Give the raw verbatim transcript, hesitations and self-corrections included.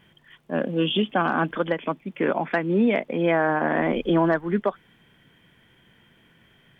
euh, juste un, un tour de l'Atlantique en famille et, euh, et on a voulu porter